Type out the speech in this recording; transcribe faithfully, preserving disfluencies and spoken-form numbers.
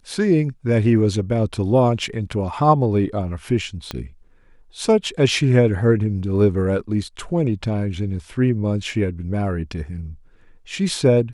seeing that he was about to launch into a homily on efficiency, such as she had heard him deliver at least twenty times in the three months she had been married to him. She said,